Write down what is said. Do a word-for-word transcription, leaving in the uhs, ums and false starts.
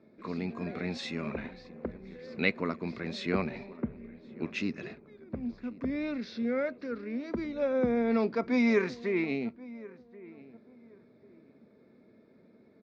con l'incomprensione, né con la comprensione uccidere. Non capirsi è terribile, non capirsi.